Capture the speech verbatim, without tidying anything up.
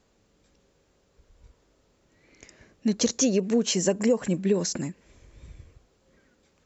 начерти ебучий заглохни блесны